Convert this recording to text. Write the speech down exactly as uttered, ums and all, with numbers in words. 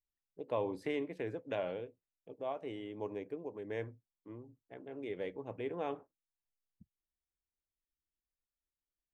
nó cầu xin cái sự giúp đỡ. Lúc đó thì một người cứng một người mềm. Ừ. em em nghĩ vậy cũng hợp lý đúng không?